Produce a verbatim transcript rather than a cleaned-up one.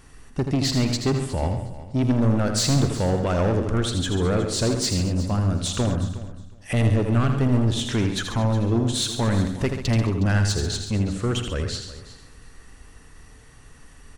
that these snakes did fall, even though not seen to fall by all the persons who were out sightseeing in the violent storm, and had not been in the streets crawling loose or in thick tangled masses in the first place.